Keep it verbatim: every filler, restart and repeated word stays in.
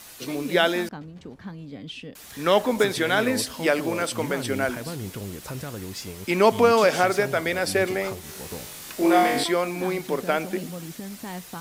mundiales, no convencionales y algunas convencionales. Y no puedo dejar de también hacerle una mención muy importante